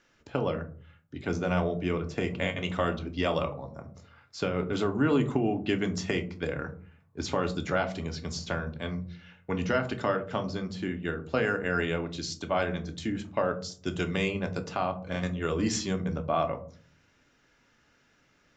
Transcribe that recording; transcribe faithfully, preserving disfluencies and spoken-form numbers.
pillar, because then I won't be able to take any cards with yellow on them. So there's a really cool give and take there as far as the drafting is concerned. And when you draft a card, it comes into your player area, which is divided into two parts, the domain at the top and your Elysium in the bottom.